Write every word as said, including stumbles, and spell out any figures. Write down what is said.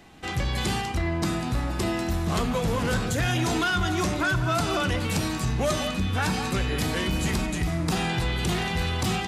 I'm gonna tell your mama and your papa, honey, what I plan to do.